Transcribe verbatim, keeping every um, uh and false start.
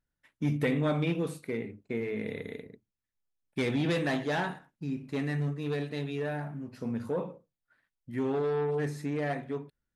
Y tengo amigos que, que, que viven allá y tienen un nivel de vida mucho mejor. Yo decía, yo